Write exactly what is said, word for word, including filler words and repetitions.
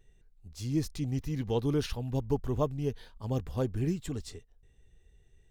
GST নীতির বদলের সম্ভাব্য প্রভাব নিয়ে আমার ভয় বেড়েই চলেছে।